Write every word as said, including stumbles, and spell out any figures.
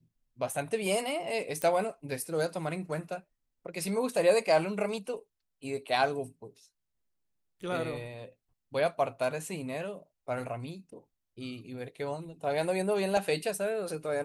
Bastante bien, ¿eh? Eh, Está bueno, de esto lo voy a tomar en cuenta, porque sí me gustaría de que darle un ramito y de que algo, pues, Claro. eh, voy a apartar ese dinero para el ramito y, y ver qué onda. Todavía ando viendo bien la fecha, ¿sabes? O sea, todavía